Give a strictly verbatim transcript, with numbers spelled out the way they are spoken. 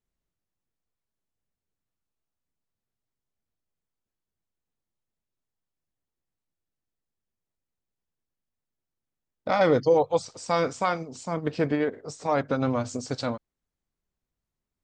Ya evet, o, o sen sen sen bir kediyi sahiplenemezsin, seçemezsin.